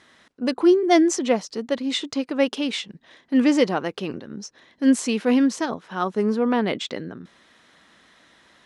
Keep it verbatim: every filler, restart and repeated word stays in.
The Queen then suggested that he should take a vacation and visit other kingdoms and see for himself how things were managed in them.